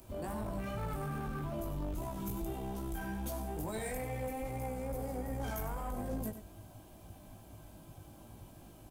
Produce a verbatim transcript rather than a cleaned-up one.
Now, where